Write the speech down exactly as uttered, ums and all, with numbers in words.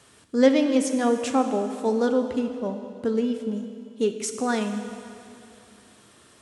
"Living is no trouble for little people, believe me," he exclaimed.